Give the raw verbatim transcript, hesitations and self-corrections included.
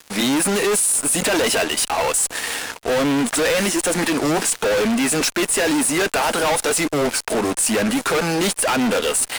Wesen ist, sieht er lächerlich aus. Und so ähnlich ist das mit den Obstbäumen. Die sind spezialisiert darauf, dass sie Obst produzieren. Die können nichts anderes.